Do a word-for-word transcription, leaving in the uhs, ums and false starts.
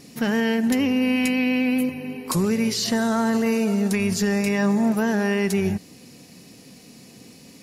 കുരിശാലെ വിജയം വരി